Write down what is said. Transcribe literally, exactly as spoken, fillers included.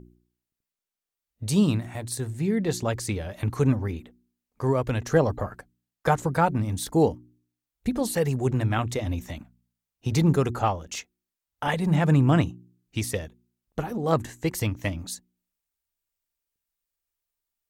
Dean had severe dyslexia and couldn't read, grew up in a trailer park, got forgotten in school. People said he wouldn't amount to anything. He didn't go to college. I didn't have any money, he said, but I loved fixing things.